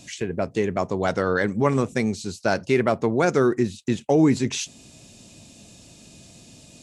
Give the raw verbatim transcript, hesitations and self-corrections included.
interested about data about the weather. And one of the things is that data about the weather is, is always extremely